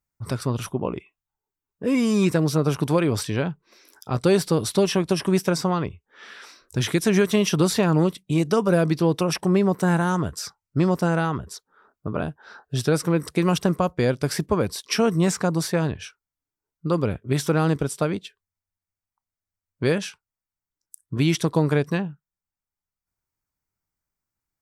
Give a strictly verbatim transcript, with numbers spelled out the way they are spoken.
no tak som trošku bolí. Ej, tam musí na trošku tvorivosti, že? A to je z toho, z toho človek trošku vystresovaný. Takže keď sa v živote niečo dosiahnuť, je dobré, aby to bolo trošku mimo ten rámec. Mimo ten rámec. Dobre? Takže teraz, keď máš ten papier, tak si povedz, čo dneska dosiahneš? Dobre, vieš to reálne predstaviť? Vieš? Vidíš to konkrétne?